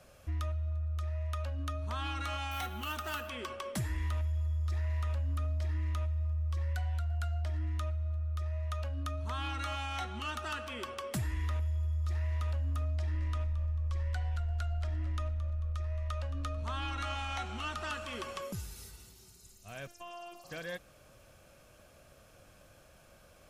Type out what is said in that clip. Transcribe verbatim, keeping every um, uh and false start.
भारत माता की। भारत माता की। भारत माता की। I correct.